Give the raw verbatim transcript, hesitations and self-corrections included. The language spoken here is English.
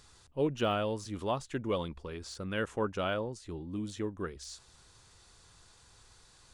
O Giles, you've lost your dwelling place, and therefore, Giles, you'll lose your grace.